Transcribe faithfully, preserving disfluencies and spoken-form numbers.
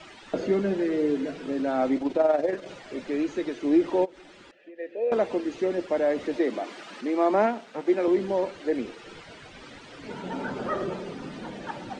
De la, de la diputada Hertz, que dice que su hijo tiene todas las condiciones para este tema. Mi mamá opina lo mismo de mí.